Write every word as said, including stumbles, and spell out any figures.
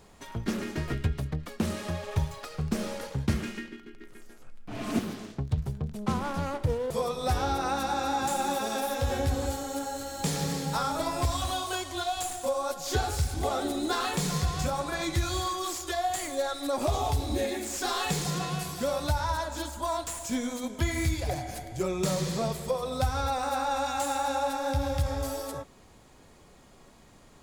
Hold me tight, girl, I just want to be your lover for life.